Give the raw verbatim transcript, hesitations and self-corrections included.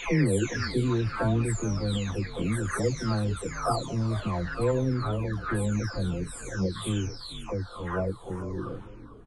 Anyway, a video found is one of the victims was recognized that Cotton was now fully entitled to independence and that she was the rightful ruler.